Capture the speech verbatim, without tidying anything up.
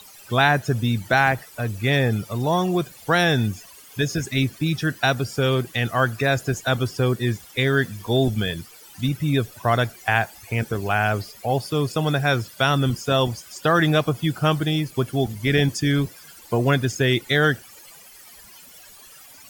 Glad to be back again, along with friends. This is a featured episode, and our guest this episode is Eric Goldman, V P of Product at Panther Labs. Also, someone that has found themselves starting up a few companies, which we'll get into. But wanted to say, Eric,